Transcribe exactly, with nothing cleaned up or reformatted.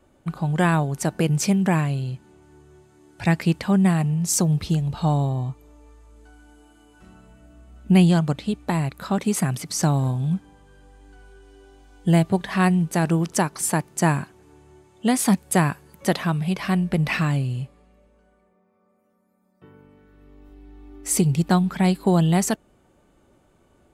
ของเราจะเป็นเช่นไรพระคริสต์เท่านั้นทรงเพียงพอในยอห์นบทที่แปดข้อที่สามสิบสองและพวกท่านจะรู้จักสัจจะและสัจจะจะทำให้ท่านเป็นไทยสิ่งที่ต้องใคร่ควรและ